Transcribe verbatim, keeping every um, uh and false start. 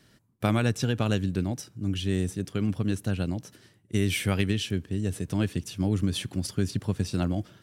pas mal attiré par la ville de Nantes. Donc j'ai essayé de trouver mon premier stage à Nantes. Et je suis arrivé chez E P I il y a sept ans, effectivement, où je me suis construit aussi professionnellement